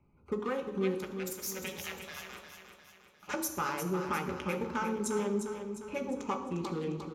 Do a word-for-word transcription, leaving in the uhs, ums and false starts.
For great close by, you'll find a cable car museum, cable top view